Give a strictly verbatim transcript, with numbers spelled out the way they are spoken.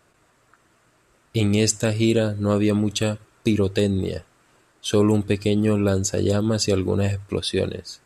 En esta gira no había mucha pirotecnia, solo un pequeño lanzallamas y algunas explosiones.